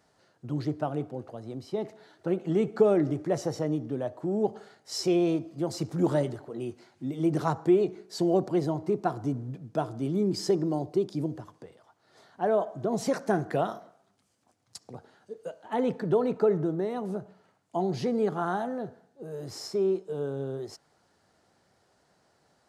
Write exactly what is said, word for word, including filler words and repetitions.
dont j'ai parlé pour le troisième siècle. L'école des places sassanides de la cour, c'est plus raide, quoi. Les, les drapés sont représentés par des, par des lignes segmentées qui vont par paire. Alors, dans certains cas, dans l'école de Merv, en général, euh, c'est... Euh,